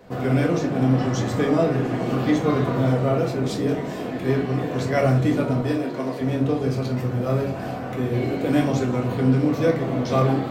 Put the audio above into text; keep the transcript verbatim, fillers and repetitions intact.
Pioneros y tenemos un sistema de registro de enfermedades raras, el S I E, que bueno, pues garantiza también el conocimiento de esas enfermedades que tenemos en la región de Murcia, que como saben